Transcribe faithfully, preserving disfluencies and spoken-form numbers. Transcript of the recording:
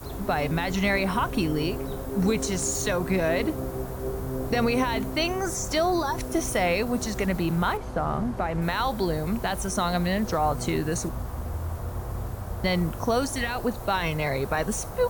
by Imaginary Hockey League, which is so good. Then we had Things Still Left to Say, which is going to be my song by Mal Bloom. That's the song I'm going to draw to this week. Then closed it out with Binary by the Spook